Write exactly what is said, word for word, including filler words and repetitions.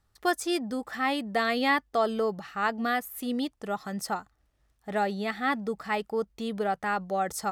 त्यसपछि दुखाइ दायाँ तल्लो भागमा सीमित रहन्छ र यहाँ दुखाइको तीव्रता बढ्छ।